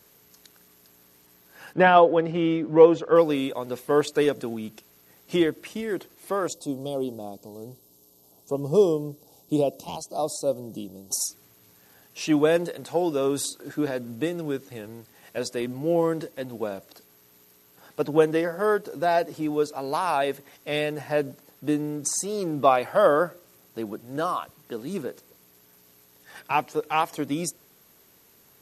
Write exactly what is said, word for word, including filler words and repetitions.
Now, when he rose early on the first day of the week, he appeared first to Mary Magdalene, from whom he had cast out seven demons. She went and told those who had been with him as they mourned and wept. But when they heard that he was alive and had been seen by her, they would not believe it. After, after these